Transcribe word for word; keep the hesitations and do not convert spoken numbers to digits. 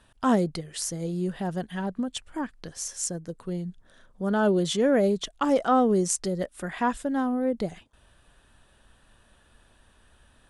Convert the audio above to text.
"I dare say you haven't had much practice," said the Queen. "When I was your age, I always did it for half an hour a day."